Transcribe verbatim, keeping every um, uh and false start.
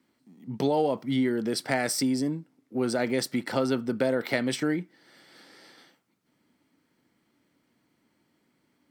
blow up year this past season was, I guess, because of the better chemistry.